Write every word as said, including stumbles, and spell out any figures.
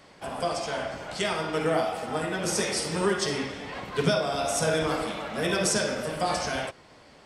Fast track, Kian McGrath from lane number six from Marucci, Devella Savimaki. Lane number seven from fast track.